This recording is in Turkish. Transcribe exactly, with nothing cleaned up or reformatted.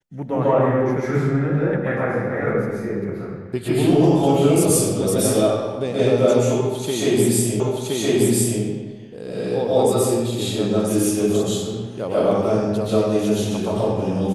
Bu dahilinde çözümünü de yapay zeka yaratması gerekiyor tabii. Peki bunun kontrolü nasıl? Mesela ben çok şey isteyeyim, şey isteyeyim. Orada senin kişilerden tezgiyle tanıştım. Ya ben canlı yayınlaşınca kapanmayayım.